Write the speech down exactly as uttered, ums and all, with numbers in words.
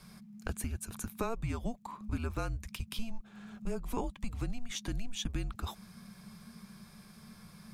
עצי הצפצפה בירוק ולבן דקיקים, והגבעות בגוונים משתנים שבין כחול.